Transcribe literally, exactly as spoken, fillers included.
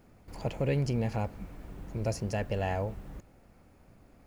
ขอโทษด้วยจริงๆนะครับผมตัดสินใจไปแล้ว